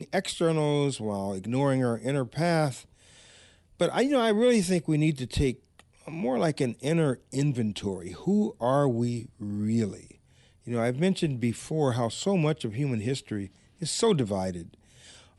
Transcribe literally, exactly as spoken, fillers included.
externals while ignoring our inner path. But I, you know, I really think we need to take more like an inner inventory. Who are we really? You know, I've mentioned before how so much of human history is so divided.